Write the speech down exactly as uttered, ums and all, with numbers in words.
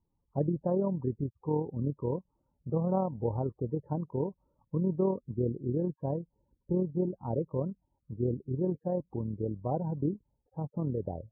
ᱟᱹᱰᱤ ᱛᱟᱭᱚᱢ ᱵᱨᱤᱴᱤᱥ ᱠᱚ ᱩᱱᱤ ᱠᱚ ᱫᱚᱦᱲᱟ ᱵᱚᱦᱟᱞ ᱠᱮᱫᱮ ᱠᱷᱟᱱ ᱠᱚ ᱩᱱᱤ ᱫᱚ ᱜᱮᱞᱤᱨᱟᱹᱞ ᱥᱟᱭ ᱯᱮᱜᱮᱞ ᱟᱨᱮ ᱠᱷᱚᱱ ᱜᱮᱞᱤᱨᱟᱹᱞ ᱥᱟᱭ ᱯᱩᱱᱜᱮᱞ ᱵᱟᱨ ᱦᱟᱹᱵᱤᱡ ᱥᱟᱥᱚᱱ ᱞᱮᱫᱟᱭ ᱾